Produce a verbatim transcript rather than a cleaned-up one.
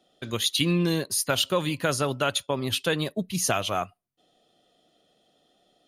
Gościnny Staszkowi kazał dać pomieszczenie u pisarza.